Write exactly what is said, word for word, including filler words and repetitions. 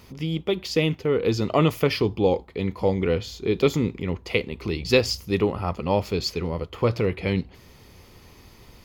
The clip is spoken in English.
The Big Centre is an unofficial bloc in Congress. It doesn't, you know, technically exist. They don't have an office, they don't have a Twitter account.